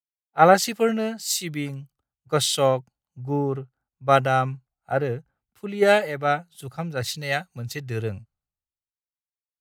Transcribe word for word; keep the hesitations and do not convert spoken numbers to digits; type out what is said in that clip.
आलासिफोरनो सिबिं, गच्छक, गुर, बादाम आरो फुलिया एबा जुखाम जासिनाया मोनसे दोरों।